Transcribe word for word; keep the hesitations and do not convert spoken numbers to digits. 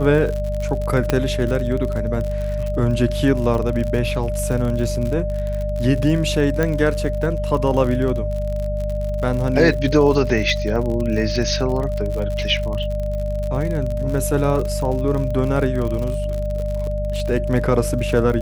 ve çok kaliteli şeyler yiyorduk. Hani ben önceki yıllarda bir beş altı sene öncesinde yediğim şeyden gerçekten tad alabiliyordum. Ben hani Evet, bir de o da değişti ya. Bu lezzetsel olarak da bir garipleşme var. Aynen, mesela sallıyorum döner yiyordunuz. İşte ekmek arası bir şeyler